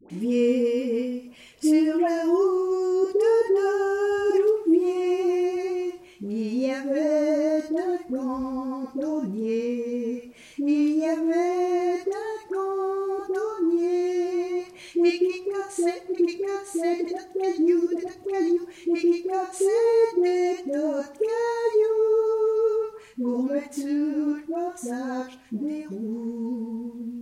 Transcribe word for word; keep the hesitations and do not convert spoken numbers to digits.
Louviers, sur la route de Louviers, il y avait un cantonnier, il y avait un cantonnier, et qui cassait, qui cassait des cailloux, des cailloux, et qui cassait des cailloux, pour mettre sur le passage des roues.